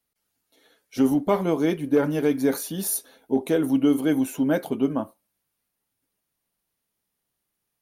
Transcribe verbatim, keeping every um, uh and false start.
Je vous parlerai du dernier exercice auquel vous devrez vous soumettre demain.